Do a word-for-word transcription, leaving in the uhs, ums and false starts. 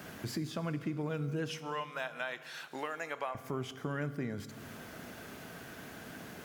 To see so many people in this room that night learning about First Corinthians.